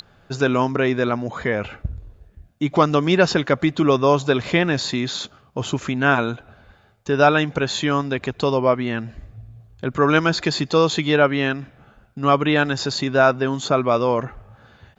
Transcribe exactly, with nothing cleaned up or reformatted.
del hombre y de la mujer. Y cuando miras el capítulo dos del Génesis, o su final, te da la impresión de que todo va bien. El problema es que si todo siguiera bien, no habría necesidad de un Salvador.